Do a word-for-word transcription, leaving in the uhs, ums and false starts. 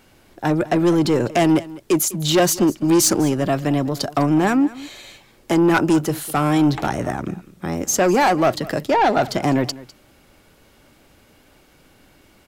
I, I really do. And it's just recently that I've been able to own them and not be defined by them, right? So yeah, I love to cook. Yeah, I love to entertain.